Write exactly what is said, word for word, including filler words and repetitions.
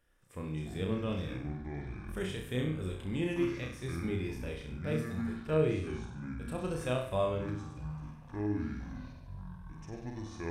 From New Zealand on Air. Fresh F M is a community access media station based in Te Tauihu, the top of the South Island. The top of the South